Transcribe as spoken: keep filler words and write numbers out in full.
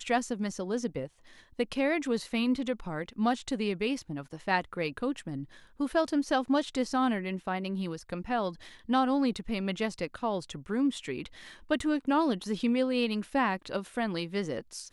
distress of Miss Elizabeth, the carriage was fain to depart, much to the abasement of the fat grey coachman, who felt himself much dishonoured in finding he was compelled not only to pay majestic calls to Broome Street, but to acknowledge the humiliating fact of friendly visits.